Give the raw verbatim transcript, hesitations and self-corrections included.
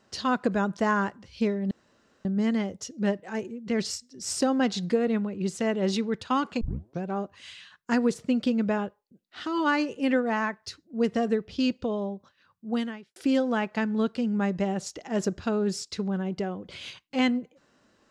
talk about that here in a minute, but I, there's so much good in what you said as you were talking. But I'll, I was thinking about how I interact with other people when I feel like I'm looking my best as opposed to when I don't. And